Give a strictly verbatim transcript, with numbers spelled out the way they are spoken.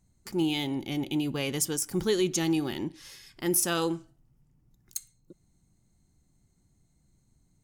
me in, in any way. This was completely genuine. And so